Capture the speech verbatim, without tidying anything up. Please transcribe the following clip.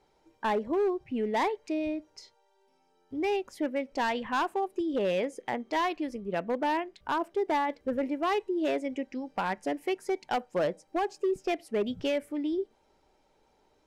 I hope you liked it. Next, we will tie half of the hairs and tie it using the rubber band. After that, we will divide the hairs into two parts and fix it upwards. Watch these steps very carefully.